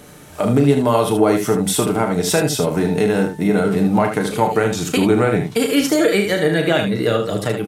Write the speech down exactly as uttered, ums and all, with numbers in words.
a million miles away from sort of having a sense of in, in a, you know, in my case, comprehensive school it, in Reading. Is there, and again, I'll, I'll take